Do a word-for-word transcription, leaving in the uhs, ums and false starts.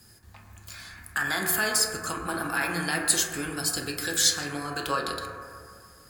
Andernfalls bekommt man am eigenen Leib zu spüren, was der Begriff Schallmauer bedeutet.